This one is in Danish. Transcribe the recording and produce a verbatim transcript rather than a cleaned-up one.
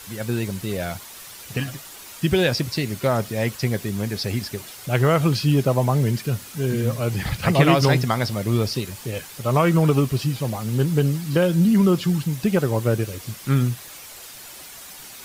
Jeg ved ikke, om det er... Det, de billeder, jeg ser på tv, gør, at jeg ikke tænker, at det er nødvendigt at se helt skævt. Jeg kan i hvert fald sige, at der var mange mennesker. Øh, og det, der jeg kender også nogen, rigtig mange, som er ude og se det. Ja, og der er nok ikke nogen, der ved præcis, hvor mange. Men, men ni hundrede tusind, det kan da godt være, det er rigtigt. Mm.